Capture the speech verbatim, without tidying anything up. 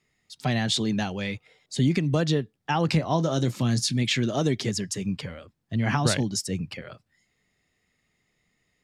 financially in that way. So you can budget, allocate all the other funds to make sure the other kids are taken care of and your household right. is taken care of.